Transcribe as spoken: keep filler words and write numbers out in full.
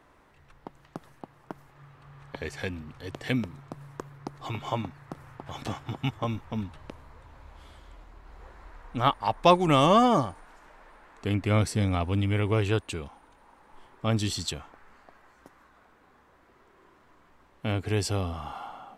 에텐 에템 험험 험험험험. 아, 아빠구나. 땡땡 학생 아버님이라고 하셨죠. 앉으시죠. 아, 그래서